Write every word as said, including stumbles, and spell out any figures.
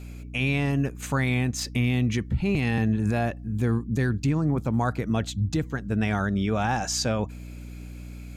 and France and Japan that they're they're dealing with the market much different than they are in the U S. So